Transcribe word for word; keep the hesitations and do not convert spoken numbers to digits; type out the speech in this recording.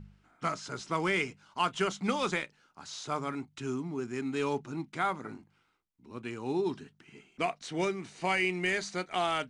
This is the way. I just knows it. A southern tomb within the open cavern. Bloody old it be. That's one fine mess that I